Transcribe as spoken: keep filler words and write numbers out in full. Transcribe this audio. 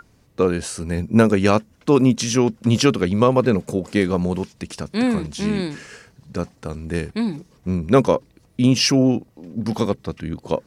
たですね。なんかやっと日常日常とか今までの光景が戻ってきたって感じだったんで、うんうんうん、なんか印象深かったというか、